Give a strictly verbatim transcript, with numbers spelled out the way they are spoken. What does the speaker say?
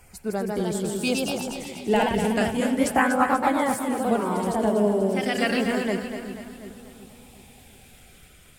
Durante sus fiestas. La presentación de esta nueva campaña ha sido, bueno, ha estado... Se ha realizado en el